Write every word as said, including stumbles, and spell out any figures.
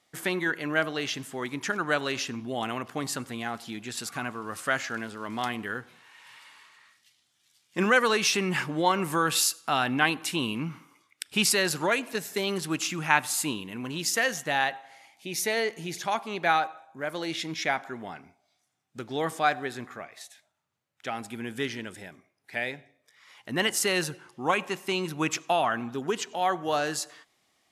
finger in Revelation four. You can turn to Revelation one. I want to point something out to you just as kind of a refresher and as a reminder. In Revelation one, verse uh, nineteen, he says, write the things which you have seen. And when he says that, he says he's talking about Revelation chapter one, the glorified risen Christ. John's given a vision of him, okay? And then it says, write the things which are. And the which are was